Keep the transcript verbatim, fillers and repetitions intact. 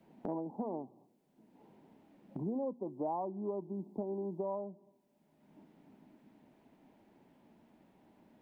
I'm like, huh. Do you know what the value of these paintings are?